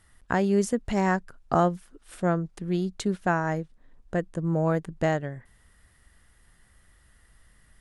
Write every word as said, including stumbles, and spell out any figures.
I use a pack of from three to five, but the more the better.